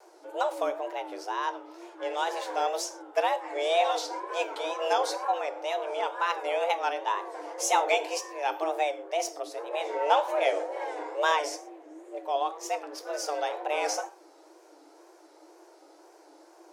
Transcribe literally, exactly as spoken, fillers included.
não foi concretizado e nós estamos tranquilos de que não se cometeu de minha parte nenhuma irregularidade. Se alguém quis tirar proveito desse procedimento, não fui eu, mas me coloco sempre à disposição da imprensa